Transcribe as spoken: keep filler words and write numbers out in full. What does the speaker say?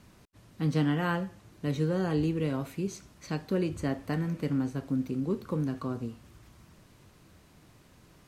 En general, l'ajuda del LibreOffice s'ha actualitzat tant en termes de contingut com de codi.